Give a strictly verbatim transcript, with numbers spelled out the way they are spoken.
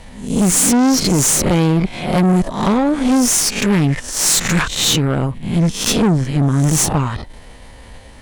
He seized his spade, and with all his strength struck Shiro and killed him on the spot.